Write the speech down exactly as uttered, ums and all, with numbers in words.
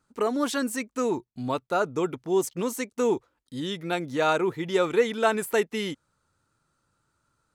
Promotion ಸಿಕ್ತು ಮತ್ತ ದೊಡ್ಡ್ ಪೋಸ್ಟ್ನೂ ಸಿಕ್ತು, ಈಗ್ ನಂಗ್ ಯಾರೂ ಹಿಡಿಯವ್ರೇ ಇಲ್ಲ ಅನ್ನಸ್ತೈತಿ.